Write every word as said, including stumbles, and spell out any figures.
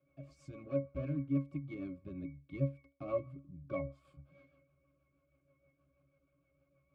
And what better gift to give than the gift of golf?